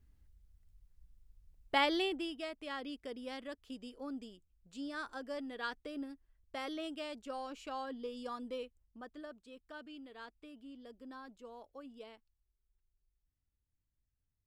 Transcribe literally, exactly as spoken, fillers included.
पैह्‌लें दी गै त्यारी करियै रक्खी दी होंदी जि'यां अगर नराते न पैह्‌लें गै जौ शौ लेई औंदे मतलब जेह्का बी नराते गी लग्गना जौ होइयै